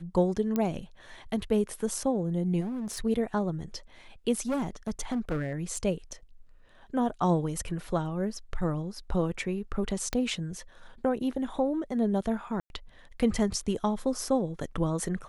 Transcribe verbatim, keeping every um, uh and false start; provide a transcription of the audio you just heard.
golden ray, and bathes the soul in a new and sweeter element, is yet a temporary state. Not always can flowers, pearls, poetry, protestations, nor even home in another heart, content the awful soul that dwells in